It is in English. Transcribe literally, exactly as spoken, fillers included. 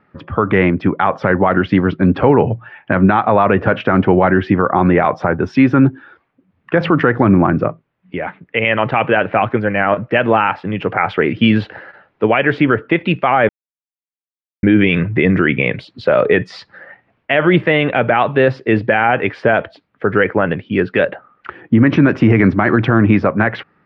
per game to outside wide receivers in total and have not allowed a touchdown to a wide receiver on the outside this season. Guess where Drake London lines up? Yeah, and on top of that, the Falcons are now dead last in neutral pass rate. He's the wide receiver fifty-five moving the injury games. So it's everything about this is bad except for Drake London. He is good. You mentioned that T. Higgins might return. He's up next.